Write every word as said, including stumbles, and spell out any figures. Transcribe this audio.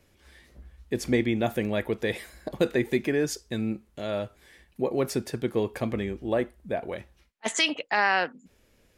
it's maybe nothing like what they what they think it is. And uh, what what's a typical company like that way? I think uh,